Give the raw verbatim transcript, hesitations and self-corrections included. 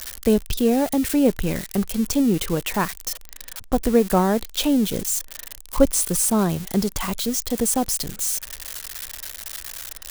They appear and reappear and continue to attract, but the regard changes, quits the sign and attaches to the substance.